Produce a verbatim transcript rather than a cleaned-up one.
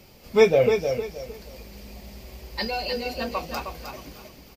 Wither. Ano English ng papa?